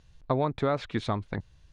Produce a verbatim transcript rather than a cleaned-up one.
I want to ask you something.